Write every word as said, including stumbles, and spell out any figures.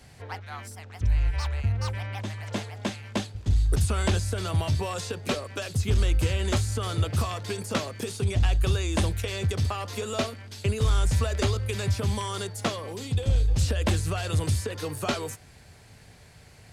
Return to center, my bar ship ya back to your maker and his son, the carpenter. Piss on your accolades, don't care, get popular. Any lines flat, they looking at your monitor. Check his vitals, I'm sick of viral.